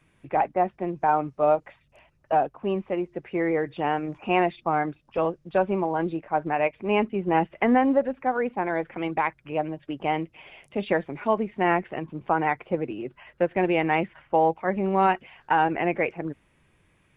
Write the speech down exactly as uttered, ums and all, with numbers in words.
You got Destined Bound Books, uh, Queen City Superior Gems, Hanish Farms, jo- Josie Malungi Cosmetics, Nancy's Nest, and then the Discovery Center is coming back again this weekend to share some healthy snacks and some fun activities. So it's going to be a nice full parking lot um, and a great time to